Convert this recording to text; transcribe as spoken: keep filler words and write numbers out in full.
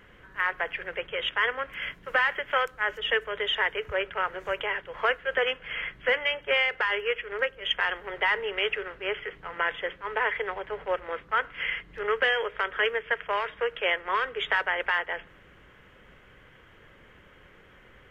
و جنوب کشورمون. تو بعضی ساعت وزش‌های باد شدید گاهی توأم با گرد و خاک رو داریم. ضمن اینکه برای جنوب کشورمون در نیمه جنوبی سیستان و بلوچستان برخی نقاط هرمزگان، جنوب استان‌های مثل فارس و کرمان بیشتر برای بعد از